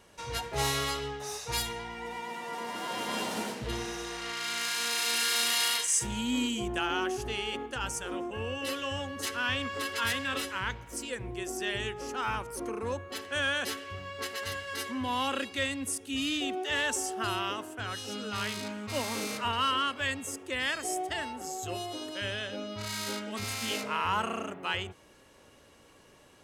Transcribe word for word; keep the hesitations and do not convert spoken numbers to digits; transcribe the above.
Sieh, da steht das Erholungsheim einer Aktiengesellschaftsgruppe. Morgens gibt es Haferschleim und abends Gerstensuppe. Und die Arbeit